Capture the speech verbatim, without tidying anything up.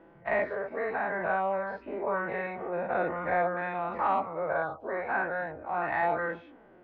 After three hundred dollars, people are getting the federal government on top of about three hundred dollars on average.